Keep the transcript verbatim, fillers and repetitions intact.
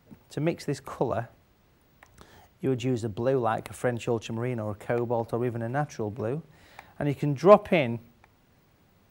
To mix this colour, you would use a blue like a French ultramarine or a cobalt or even a natural blue, and you can drop in